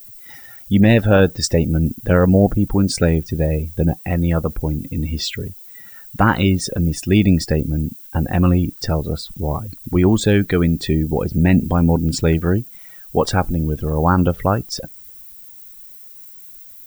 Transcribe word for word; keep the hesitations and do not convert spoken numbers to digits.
You may have heard the statement, there are more people enslaved today than at any other point in history. That is a misleading statement, and Emily tells us why. We also go into what is meant by modern slavery, what's happening with Rwanda flights.